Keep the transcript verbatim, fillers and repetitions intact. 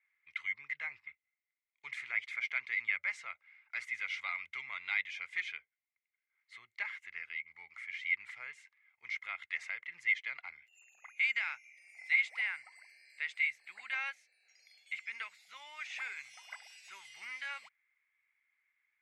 und trüben Gedanken. Und vielleicht verstand er ihn ja besser als dieser Schwarm dummer, neidischer Fische. So dachte der Regenbogenfisch jedenfalls und sprach deshalb den Seestern an. Hey da, Seestern, verstehst du das? Ich bin doch so schön, so wunderbar.